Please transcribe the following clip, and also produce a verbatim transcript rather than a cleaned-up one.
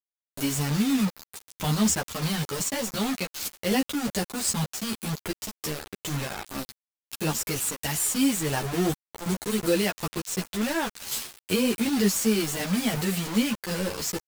des amis pendant sa première grossesse. Donc, elle a tout à coup senti une petite douleur. Lorsqu'elle s'est assise, elle a beaucoup rigolé à propos de cette douleur. Et une de ses amies a deviné que cette